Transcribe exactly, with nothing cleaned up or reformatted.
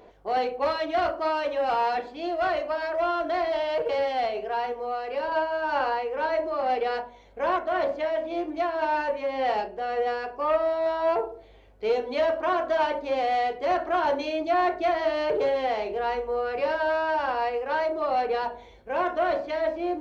Oi coño, coño, si vai varone, играй моря, играй моря, радуйся, земля, век до веков. Ты мне продайте, ты променяйте, играй моря, играй моря, радуйся, земля.